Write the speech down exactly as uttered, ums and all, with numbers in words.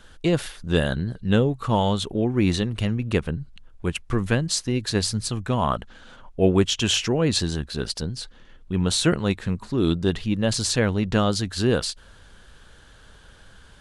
If, then, no cause or reason can be given which prevents the existence of God, or which destroys his existence, we must certainly conclude that he necessarily does exist.